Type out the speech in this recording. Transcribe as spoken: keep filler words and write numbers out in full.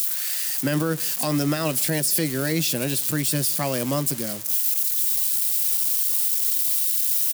Remember on the Mount of Transfiguration? I just preached this probably a month ago.